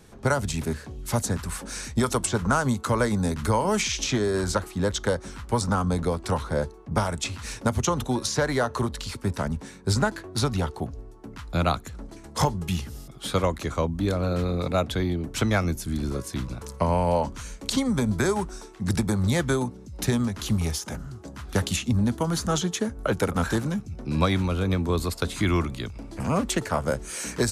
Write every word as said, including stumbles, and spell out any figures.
prawdziwych facetów. I oto przed nami kolejny gość. Za chwileczkę poznamy go trochę bardziej. Na początku seria krótkich pytań. Znak zodiaku. Rak. Hobby. Szerokie hobby, ale raczej przemiany cywilizacyjne. O, kim bym był, gdybym nie był tym, kim jestem? Jakiś inny pomysł na życie? Alternatywny? Moim marzeniem było zostać chirurgiem. O, ciekawe.